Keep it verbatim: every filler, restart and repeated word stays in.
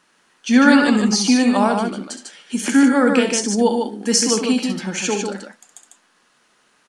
During an ensuing argument, he threw her against the wall, dislocating her shoulder.